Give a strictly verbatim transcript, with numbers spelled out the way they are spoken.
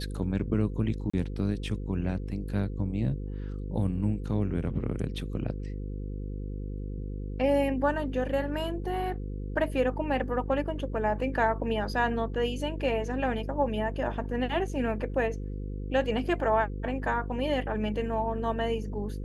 comer brócoli cubierto de chocolate en cada comida o nunca volver a probar el chocolate? Eh, bueno, yo realmente prefiero comer brócoli con chocolate en cada comida. O sea, no te dicen que esa es la única comida que vas a tener, sino que pues lo tienes que probar en cada comida y realmente no, no me disgusta.